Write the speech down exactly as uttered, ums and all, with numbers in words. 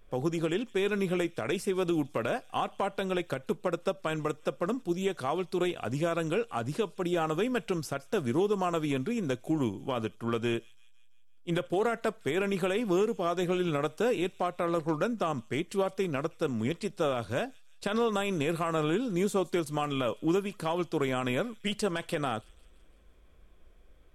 பகுதிகளில் பேரணிகளை தடை செய்வது உட்பட ஆர்ப்பாட்டங்களை கட்டுப்படுத்த பயன்படுத்தப்படும் புதிய காவல்துறை அதிகாரங்கள் அதிகப்படியானவை மற்றும் சட்ட விரோதமானவை என்று இந்த குழு வாதிட்டுள்ளது. இந்த போராட்ட பேரணிகளை வேறு பாதைகளில் நடத்த ஏற்பாட்டாளர்களுடன் தாம் பேச்சுவார்த்தை நடத்த முயற்சித்ததாக சேனல் நைன் நேர்காணலில் நியூ சவுத் வேல்ஸ் மாநில உதவி காவல்துறை ஆணையர் பீட்டர் மெக்கெனா